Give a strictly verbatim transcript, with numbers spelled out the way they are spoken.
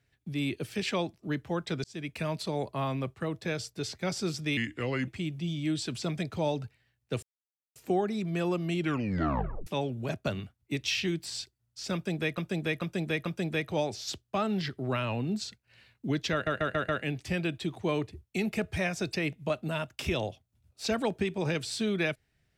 The official report to the City Council on the protest discusses the L A P D use of something called the forty millimeter lethal weapon. It shoots something they something they something they something they call sponge rounds, which are, are, are intended to, quote, incapacitate but not kill. Several people have sued after